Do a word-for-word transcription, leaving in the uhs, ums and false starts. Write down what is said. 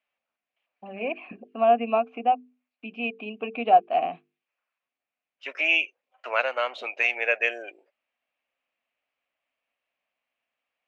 अरे तुम्हारा दिमाग सीधा पीजी एटीन पर क्यों जाता है? क्योंकि तुम्हारा नाम सुनते ही मेरा दिल